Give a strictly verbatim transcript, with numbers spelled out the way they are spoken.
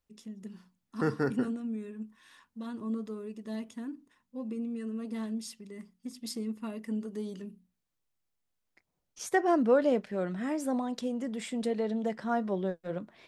Çekildim. İnanamıyorum. Ben ona doğru giderken o benim yanıma gelmiş bile. Hiçbir şeyin farkında değilim. İşte ben böyle yapıyorum. Her zaman kendi düşüncelerimde kayboluyorum.